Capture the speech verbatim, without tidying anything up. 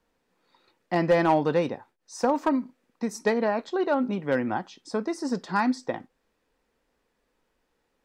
and then all the data. So from this data, I actually don't need very much. So this is a timestamp.